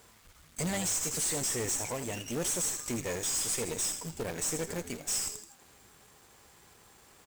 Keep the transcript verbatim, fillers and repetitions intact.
En la institución se desarrollan diversas actividades sociales, culturales y recreativas.